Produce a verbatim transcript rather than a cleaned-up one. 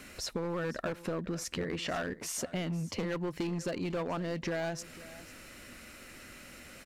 forward are filled with scary sharks and terrible things that you don't want to address.